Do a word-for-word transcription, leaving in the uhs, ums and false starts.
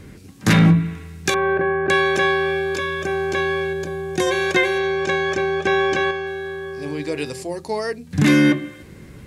And then we go to the four chord.